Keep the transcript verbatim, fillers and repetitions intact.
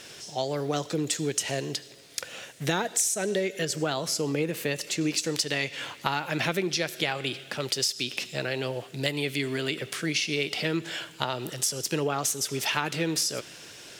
All are welcome to attend. That Sunday as well, so May the fifth, two weeks from today, uh, I'm having Jeff Gowdy come to speak, and I know many of you really appreciate him, um, and so it's been a while since we've had him, so